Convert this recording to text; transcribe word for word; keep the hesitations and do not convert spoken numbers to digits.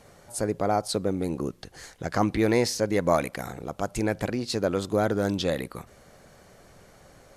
di Palazzo Benvengut, la campionessa diabolica, la pattinatrice dallo sguardo angelico.